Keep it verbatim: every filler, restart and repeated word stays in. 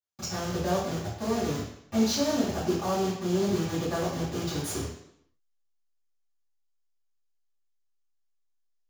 Town Development Authority and Chairman of the Alden Community Redevelopment Agency.